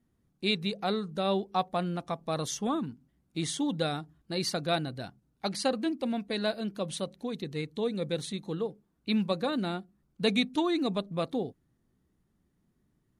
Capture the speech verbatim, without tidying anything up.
Idi aldaw apan nakaparaswam, isuda na isagana da. Agsardeng tamampela ang kabsat ko iti daytoy nga bersikulo. Imbaga na, dagitoy nga batbato.